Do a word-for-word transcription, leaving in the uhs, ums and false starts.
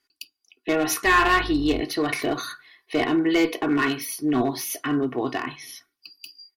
Fe wasgara hi y tywyllwch, fe ymlid ymaith nos anwybodaeth.